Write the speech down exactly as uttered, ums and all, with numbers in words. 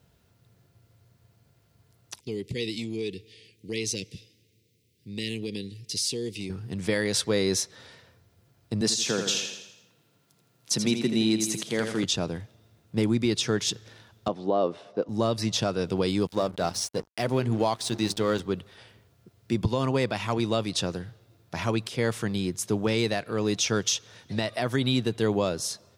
Lord, we pray that you would raise up men and women to serve you in various ways in this church, to meet the needs, to care for each other. May we be a church of love that loves each other the way you have loved us, that everyone who walks through these doors would be blown away by how we love each other, by how we care for needs, the way that early church met every need that there was,